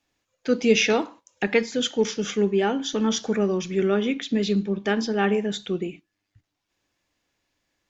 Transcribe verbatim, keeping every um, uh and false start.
Tot i això, aquests dos cursos fluvials són els corredors biològics més importants a l'àrea d'estudi.